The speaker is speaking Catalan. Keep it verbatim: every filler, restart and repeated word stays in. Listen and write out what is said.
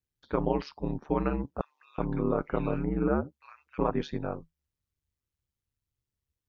que molts confonen amb la camamil·la, planta medicinal.